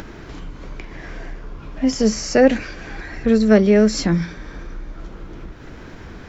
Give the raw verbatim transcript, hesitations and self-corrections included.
ссср развалился